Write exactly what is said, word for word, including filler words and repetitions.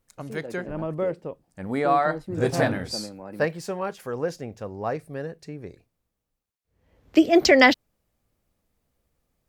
I'm Victor. And I'm Alberto. And we are The Tenors. Thank you so much for listening to Life Minute T V. The International